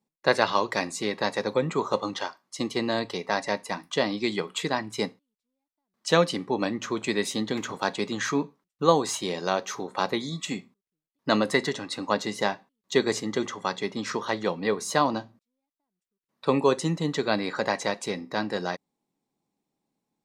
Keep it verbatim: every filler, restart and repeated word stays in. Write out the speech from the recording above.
大家好，感谢大家的关注和捧场。今天呢，给大家讲这样一个有趣的案件。交警部门出具的行政处罚决定书漏写了处罚的依据。那么在这种情况之下，这个行政处罚决定书还有没有效呢？通过今天这个案例和大家简单的来